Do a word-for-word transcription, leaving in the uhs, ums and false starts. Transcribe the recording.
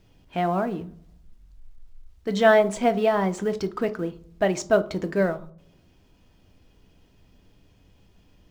How are you?" The giant's heavy eyes lifted quickly, but he spoke to the girl.